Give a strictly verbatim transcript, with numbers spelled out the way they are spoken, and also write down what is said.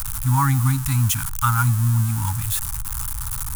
You are in great danger, and I warn you of it.